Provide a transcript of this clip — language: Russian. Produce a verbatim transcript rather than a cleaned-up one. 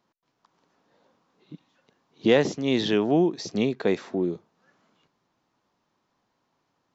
я с ней живу с ней кайфую